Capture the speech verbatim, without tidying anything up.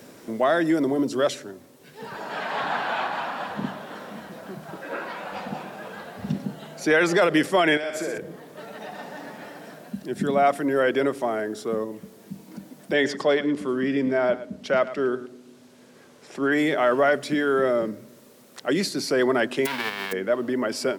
And why are you in the women's restroom? See, I just got to be funny, that's it. If you're laughing, you're identifying. So thanks, Clayton, for reading that chapter three. I arrived here, um, I used to say when I came today, that would be my sentence.